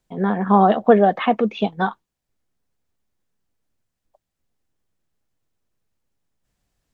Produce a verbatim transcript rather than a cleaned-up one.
的，然后或者太不甜的。